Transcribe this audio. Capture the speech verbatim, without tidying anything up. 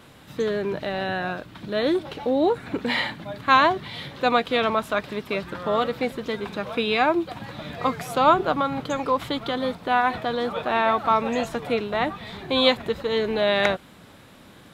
Fin eh, lake och här där man kan göra massa aktiviteter på. Det finns ett litet café också där man kan gå och fika lite, äta lite och bara mysa till det. En jättefin eh,